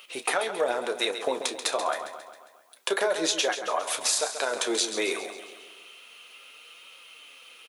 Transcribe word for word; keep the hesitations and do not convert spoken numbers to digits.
He came round at the appointed time, took out his jackknife and sat down to his meal.